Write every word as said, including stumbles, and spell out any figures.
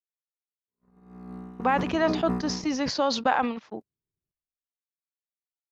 وبعد كده تحط السيزر صوص بقى من فوق.